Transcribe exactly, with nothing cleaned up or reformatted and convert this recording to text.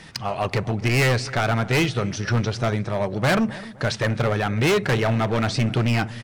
El que puc dir és que ara mateix doncs, Junts està dintre del govern, que estem treballant bé, que hi ha una bona sintonia